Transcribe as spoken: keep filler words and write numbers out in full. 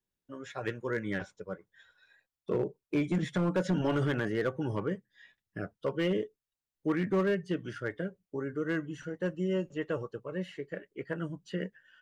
স্বাধীন করে নিয়ে আসতে পারি। তো এই জিনিসটা আমার কাছে মনে হয় না যে এরকম হবে। তবে করিডোরের যে বিষয়টা, করিডোরের বিষয়টা দিয়ে যেটা হতে পারে সেখানে এখানে হচ্ছে